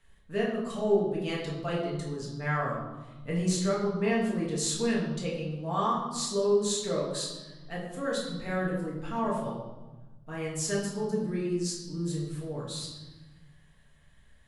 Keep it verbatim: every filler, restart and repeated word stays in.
Then the cold began to bite into his marrow, and he struggled manfully to swim, taking long, slow strokes, at first comparatively powerful, by insensible degrees losing force.